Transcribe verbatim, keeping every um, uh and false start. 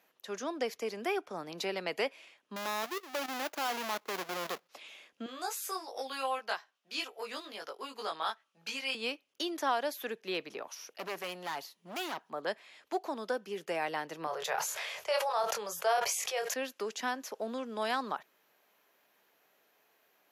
Çocuğun defterinde yapılan incelemede mavi balina talimatları bulundu. Nasıl oluyor da bir oyun ya da uygulama bireyi intihara sürükleyebiliyor? Ebeveynler ne yapmalı? Bu konuda bir değerlendirme alacağız. Telefon altımızda psikiyatr doçent Onur Noyan var.